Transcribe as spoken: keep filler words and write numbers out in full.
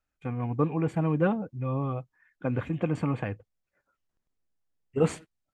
كان رمضان اولى ثانوي ده اللي هو كان داخلين تانية ثانوي ساعتها. يا اسطى